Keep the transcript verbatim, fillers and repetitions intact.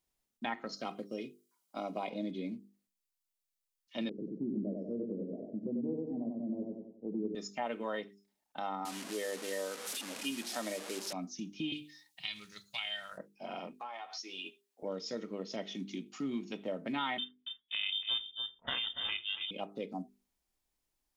macroscopically uh, by imaging. And this will be this category um, where they're you know, indeterminate based on C T and would require uh, biopsy or surgical resection to prove that they're benign. The uptake on